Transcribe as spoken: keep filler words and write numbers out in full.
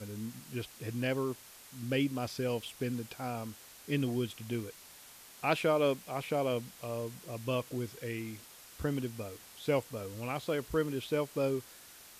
and just had never made myself spend the time in the woods to do it. I shot a I shot a, a, a buck with a primitive bow, self bow. When I say a primitive self bow,